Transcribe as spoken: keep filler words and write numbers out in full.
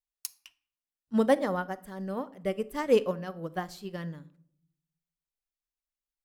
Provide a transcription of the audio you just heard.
Mũthenya wa gatano, ndagĩtarĩ onagwo thaa cigana?